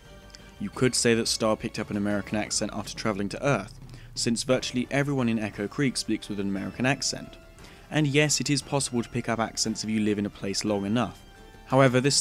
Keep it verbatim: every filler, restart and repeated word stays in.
You could say that Star picked up an American accent after travelling to Earth, since virtually everyone in Echo Creek speaks with an American accent. And yes, it is possible to pick up accents if you live in a place long enough. However, this